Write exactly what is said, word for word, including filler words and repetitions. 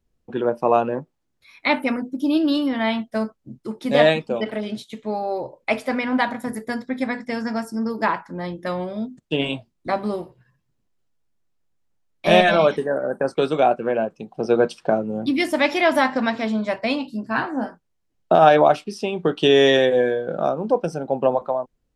O que ele vai falar, né? É, porque é muito pequenininho, né? Então, o que dá É, pra fazer então. pra gente, tipo. É que também não dá pra fazer tanto porque vai ter os negocinhos do gato, né? Então, Sim. da Blue. É, não, vai ter, que- vai ter as coisas do gato, é verdade. Tem que fazer o gatificado, né? E viu, você vai querer usar a cama que a gente já tem aqui em casa? Ah, eu acho que sim, porque. Ah, não tô pensando em comprar uma cama.